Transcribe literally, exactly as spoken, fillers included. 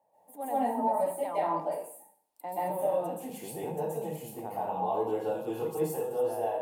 This one is more of a sit-down place. And so, that's interesting, that's an interesting kind of model, there's a, there's a place that does that